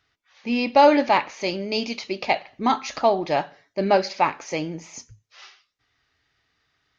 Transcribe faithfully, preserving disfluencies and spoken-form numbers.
The Ebola vaccine needed to be kept much colder than most vaccines.